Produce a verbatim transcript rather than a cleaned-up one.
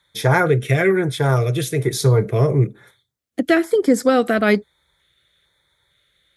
child and carer and child. I just think it's so important. I think as well that I